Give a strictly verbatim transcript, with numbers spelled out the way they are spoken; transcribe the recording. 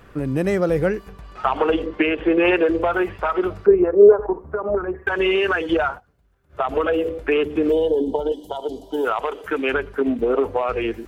நினைவலைகள். தமிழை பேசினேன் என்பதை தவிர்த்து என்ன குற்றம் நினைத்தனேன் ஐயா. தமிழை பேசினேன் என்பதை தவிர்த்து அவருக்கும் எனக்கும் வேறுபாடு இது.